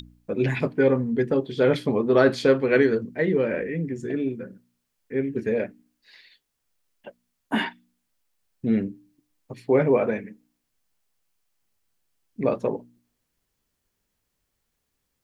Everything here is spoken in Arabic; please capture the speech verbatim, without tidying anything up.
فلاحة بتهرب من بيتها وتشتغل في مزرعة شاب غريب. أيوه انجز، إيه ال... إيه البتاع. مم. أفواه وأرانب. لا طبعا.